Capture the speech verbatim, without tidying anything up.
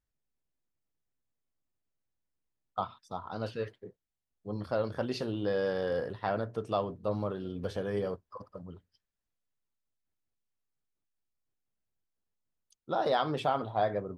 صح صح، انا شايف كده. ونخ- ونخليش ال- الحيوانات تطلع وتدمر البشرية والكوكب. لا يا عم، مش هعمل حاجة.